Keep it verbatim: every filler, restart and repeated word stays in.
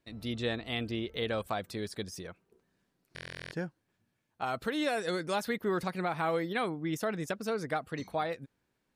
D J and Andy eight oh five two. It's good to see you. Too. Uh, pretty. Uh, last week we were talking about how you know we started these episodes. It got pretty quiet.